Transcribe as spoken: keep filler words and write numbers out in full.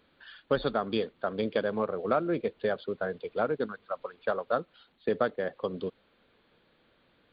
Por eso también, también queremos regularlo y que esté absolutamente claro y que nuestra policía local sepa que es conducta.